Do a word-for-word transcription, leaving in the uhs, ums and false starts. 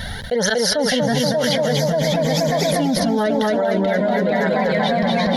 It is a social seems to like